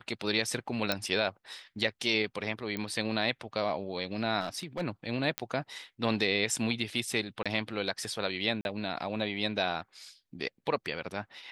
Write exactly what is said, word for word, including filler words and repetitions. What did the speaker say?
que podría ser como la ansiedad, ya que, por ejemplo, vivimos en una época o en una, sí, bueno, en una época donde es muy difícil, por ejemplo, el acceso a la vivienda, una, a una vivienda de- propia, ¿verdad?